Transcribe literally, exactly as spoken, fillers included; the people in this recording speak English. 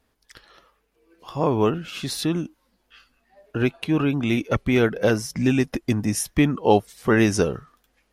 However, she still recurringly appeared as Lilith in the spin-off "Frasier".